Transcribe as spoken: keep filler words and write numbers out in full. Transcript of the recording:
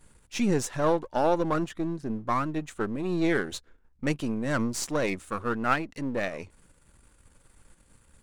She has held all the Munchkins in bondage for many years, making them slave for her night and day.